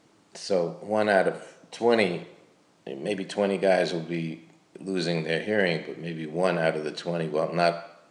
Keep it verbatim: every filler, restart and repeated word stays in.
So one out of twenty, maybe twenty guys will be losing their hearing, but maybe one out of the twenty, well, not